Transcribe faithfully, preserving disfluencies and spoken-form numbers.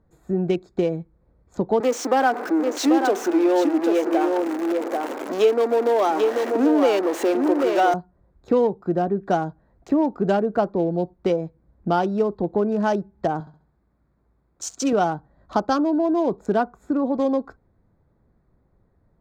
進んできて、そこでしばらく躊躇するように見えた。家の者は運命の宣告が今日下るか今日下るかと思って舞を床に入った。父は旗の者を辛くするほどの